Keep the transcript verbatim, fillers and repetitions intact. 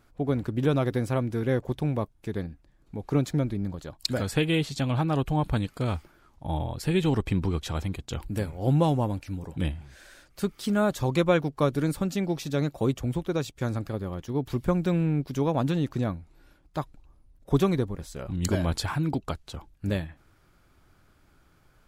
혹은 그 밀려나게 된 사람들의 고통받게 된 뭐 그런 측면도 있는 거죠. 그러니까 네. 세계의 시장을 하나로 통합하니까 어, 세계적으로 빈부격차가 생겼죠. 네, 어마어마한 규모로. 네. 특히나 저개발 국가들은 선진국 시장에 거의 종속되다시피 한 상태가 돼가지고 불평등 구조가 완전히 그냥 딱 고정이 돼버렸어요. 음, 이건 네. 마치 한국 같죠. 네.